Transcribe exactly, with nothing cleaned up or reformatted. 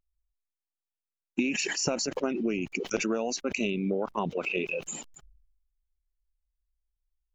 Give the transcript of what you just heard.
Each subsequent week the drills became more complicated.